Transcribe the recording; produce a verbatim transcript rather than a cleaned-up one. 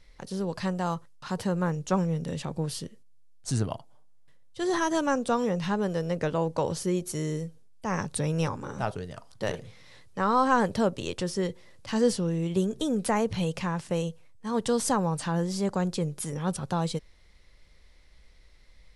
就是我看到哈特曼庄园的小故事。是什么？就是哈特曼庄园他们的那个 logo 是一只大嘴鸟嘛，大嘴鸟 对, 对，然后它很特别，就是它是属于林荫栽培咖啡，然后我就上网查了这些关键字，然后找到一些